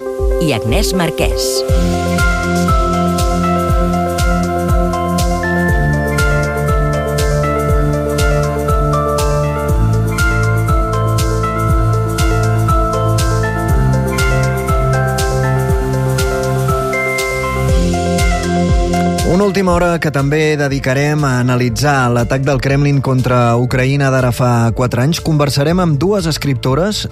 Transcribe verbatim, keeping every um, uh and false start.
i Agnès Marquès. Una última hora que també dedicarem a analitzar l'atac del Kremlin contra Ucraïna d'ara fa quatre anys. Conversarem amb dues escriptores